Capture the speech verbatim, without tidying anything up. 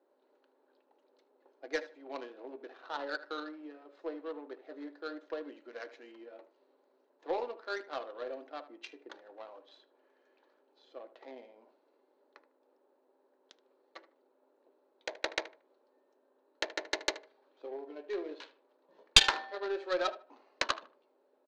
I guess if you wanted a little bit higher curry uh, flavor, a little bit heavier curry flavor, you could actually uh, throw a little curry powder right on top of your chicken there while it's sauteing. So what we're going to do is cover this right up.